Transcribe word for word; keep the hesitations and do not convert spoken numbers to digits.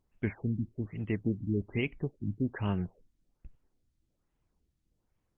befindet sich in der Bibliothek des Vatikans.